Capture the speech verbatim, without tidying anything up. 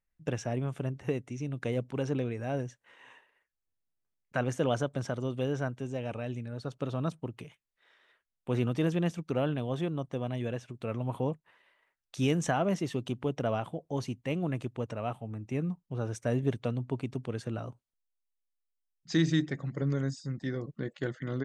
empresario enfrente de ti, sino que haya puras celebridades. Tal vez te lo vas a pensar dos veces antes de agarrar el dinero de esas personas porque, pues si no tienes bien estructurado el negocio, no te van a ayudar a estructurarlo mejor. ¿Quién sabe si su equipo de trabajo o si tengo un equipo de trabajo? ¿Me entiendo? O sea, se está desvirtuando un poquito por ese lado. Sí, sí, te comprendo en ese sentido, de que al final de